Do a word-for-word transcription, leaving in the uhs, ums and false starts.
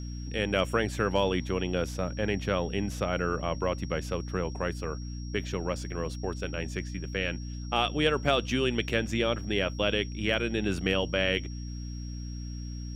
And uh, Frank Seravalli joining us, uh, N H L Insider, uh, brought to you by South Trail Chrysler. Big Show, Russick and Rose, Sports at nine sixty The Fan. Uh, we had our pal Julian McKenzie on from The Athletic. He had it in his mailbag.